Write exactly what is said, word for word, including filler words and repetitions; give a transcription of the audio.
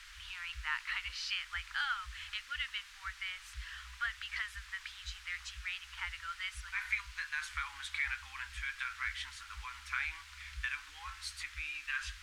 hearing that kind of shit, like, oh, it would have been more this, but because of the P G thirteen rating, we had to go this way. I feel that this film is kind of going in two directions at the one time, that it wants to be this